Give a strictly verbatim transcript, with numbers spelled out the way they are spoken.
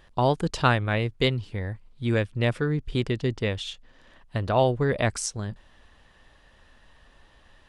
All the time I have been here, you have never repeated a dish, and all were excellent.